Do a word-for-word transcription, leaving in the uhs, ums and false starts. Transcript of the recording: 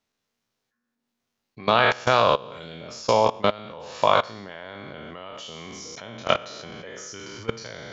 Knight fell, and an assortment of fighting men and merchants entered and exited the town.